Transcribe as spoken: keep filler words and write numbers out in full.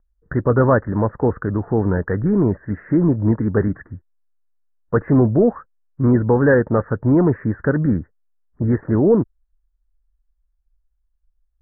Преподаватель Московской духовной академии священник Дмитрий Борицкий. Почему Бог не избавляет нас от немощи и скорбей, если Он